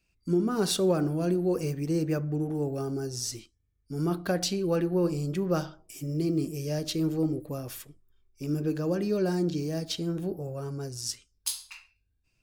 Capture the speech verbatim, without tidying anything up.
Mu maaso wano waliwo ebire ebya bbululu ow'amazzi. Mu makkati waliwo enjuba ennene eya kyenvu omukwafu. Emabega waliyo langi eya kyenvu ow'amazzi.